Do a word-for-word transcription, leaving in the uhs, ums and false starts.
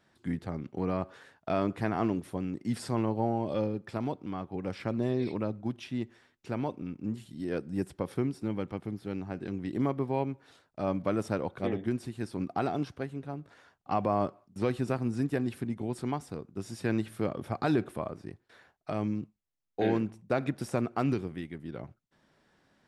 Gütern oder äh, keine Ahnung, von Yves Saint Laurent äh, Klamottenmarke oder Chanel oder Gucci Klamotten. Nicht je- jetzt Parfüms, ne, weil Parfüms werden halt irgendwie immer beworben, ähm, weil es halt auch gerade Hm. günstig ist und alle ansprechen kann. Aber solche Sachen sind ja nicht für die große Masse. Das ist ja nicht für, für alle quasi. Ähm, Hm. und da gibt es dann andere Wege wieder.